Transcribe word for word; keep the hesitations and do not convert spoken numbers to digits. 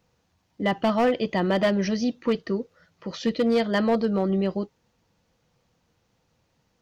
La parole est à Madame Josy Poueyto, pour soutenir l'amendement numéro